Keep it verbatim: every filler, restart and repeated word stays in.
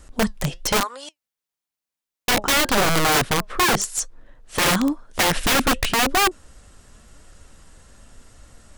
what they tell me? How admirable priests, thou, their favorite pupil?